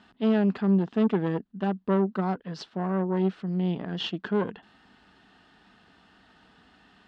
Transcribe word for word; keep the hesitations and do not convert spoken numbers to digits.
And, come to think of it, that boat got as far away from me as she could.